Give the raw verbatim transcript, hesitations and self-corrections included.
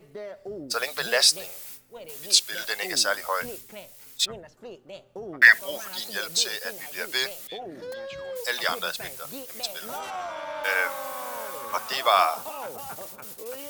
Så længe belastningen i et spil, den ikke er særlig høj, så kan jeg bruge for din hjælp til, at vi bliver ved alle de andre aspekter af mit spil. Øh, og det var